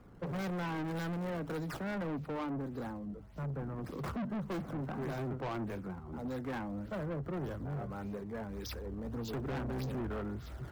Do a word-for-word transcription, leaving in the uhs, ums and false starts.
farla nella maniera tradizionale o un po' underground? Vabbè, non lo so. Un po' underground. Underground? Eh, beh, proviamo. Ah, ma underground è il metropolitano. Si prende in giro.